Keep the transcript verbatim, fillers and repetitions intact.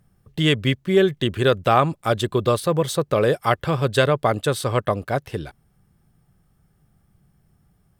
ଗୋଟିଏ B P L ଟିଭିର ଦାମ୍ ଆଜିକୁ ଦଶ ବର୍ଷ ତଳେ ଆଠ ହଜାର ପାଞ୍ଚ ଶହ ଟଙ୍କା ଥିଲା ।